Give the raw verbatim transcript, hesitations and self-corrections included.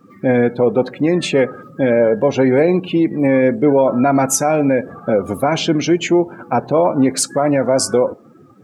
to dotknięcie Bożej ręki było namacalne w waszym życiu, a to niech skłania was do